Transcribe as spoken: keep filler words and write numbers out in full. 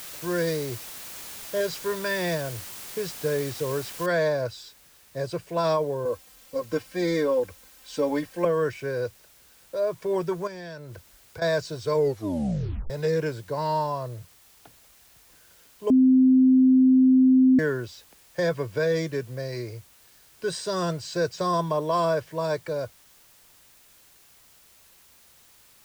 three. As for man, his days are as grass, as a flower of the field, so he flourisheth. Uh, for the wind passes over, and it is gone. Years have evaded me. The sun sets on my life like a